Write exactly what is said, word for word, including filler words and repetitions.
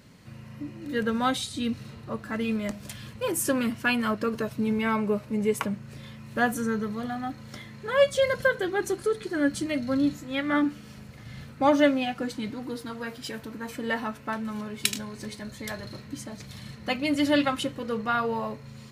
wiadomości o Karimie. Więc w sumie fajny autograf, nie miałam go, więc jestem bardzo zadowolona. No i dzisiaj naprawdę bardzo krótki ten odcinek, bo nic nie ma. Może mi jakoś niedługo znowu jakieś autografy Lecha wpadną, może się znowu coś tam przyjadę podpisać. Tak więc jeżeli Wam się podobało,